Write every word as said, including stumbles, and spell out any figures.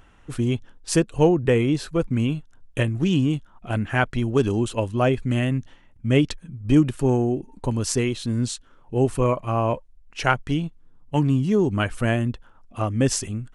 We sit whole days with me, and we, unhappy widows of life men, made beautiful conversations over our chappie. Only you, my friend, are missing.